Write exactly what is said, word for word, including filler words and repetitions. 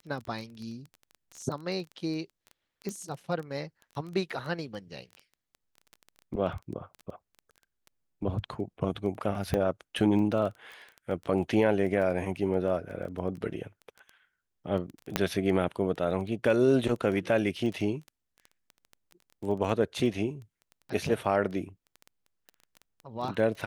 ना पाएंगी। समय के इस सफर में हम भी कहानी बन जाएंगे। वाह वाह वाह, बहुत खूब बहुत खूब। कहाँ से आप चुनिंदा पंक्तियां लेके आ रहे हैं कि मजा आ जा रहा है, बहुत बढ़िया। अब जैसे कि मैं आपको बता रहा हूँ कि कल जो कविता लिखी थी वो बहुत अच्छी थी, इसलिए फाड़ दी। वाह, डर था